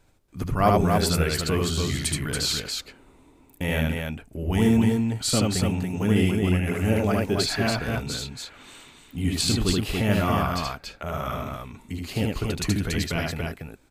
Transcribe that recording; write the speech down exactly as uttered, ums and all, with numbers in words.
The problem, problem is that it exposes you to risk. risk. And, and when, when something, when, a, when an event like this happens, you simply cannot, um, you can't put the toothpaste back in the